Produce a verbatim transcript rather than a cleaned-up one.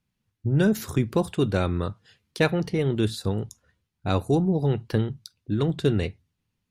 neuf rue Porte aux Dames, quarante et un, deux cents à Romorantin-Lanthenay